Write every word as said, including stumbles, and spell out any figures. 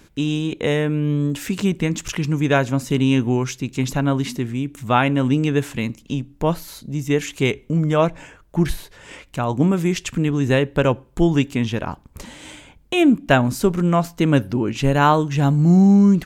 E um, fiquem atentos porque as novidades vão ser em agosto e quem está na lista V I P vai na linha da frente. E posso dizer-vos que é o melhor curso que alguma vez disponibilizei para o público em geral. Então, sobre o nosso tema de hoje, era algo já muito,